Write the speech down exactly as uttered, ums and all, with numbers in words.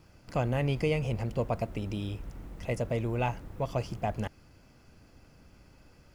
ก่อนหน้านี้ก็ยังเห็นทำตัวปกติดีใครจะไปรู้ล่ะว่าเขาคิดแบบไหน